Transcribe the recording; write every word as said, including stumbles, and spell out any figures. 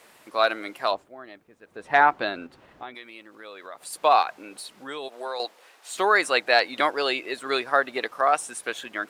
I'm glad I'm in California, because if this happened, I'm going to be in a really rough spot. And real world stories like that, you don't really, it's really hard to get across, especially during